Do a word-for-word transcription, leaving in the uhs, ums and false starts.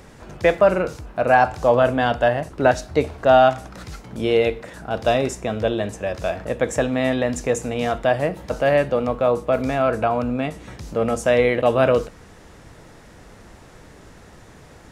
Paper wrap cover में आता है, प्लास्टिक का ये एक आता है, इसके अंदर लेंस रहता है। एपेक्सल में लेंस केस नहीं आता है, आता है दोनों का ऊपर में और डाउन में दोनों साइड कवर होता है।